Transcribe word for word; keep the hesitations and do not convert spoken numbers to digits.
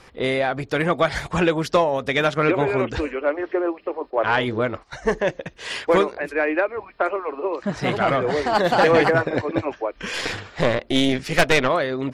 Eh, a Victorino, ¿cuál, ¿cuál le gustó o te quedas con el Yo conjunto? Yo los tuyos, a mí el que me gustó fue cuatro. Ay, bueno. Bueno, fue... en realidad me gustaron los dos. Sí, claro. Pero bueno, tengo que quedarme con uno cuatro. Y fíjate, ¿no? Un